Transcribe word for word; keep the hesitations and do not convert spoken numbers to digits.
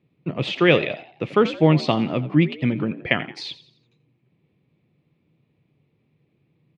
Australia, the firstborn son of Greek immigrant parents.